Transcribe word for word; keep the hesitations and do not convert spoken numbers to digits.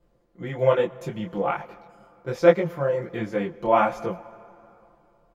we want it to be black. The second frame is a blast of